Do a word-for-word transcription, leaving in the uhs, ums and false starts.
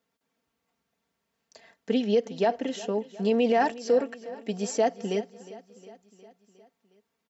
Привет, я пришел. Мне миллиард сорок пятьдесят лет.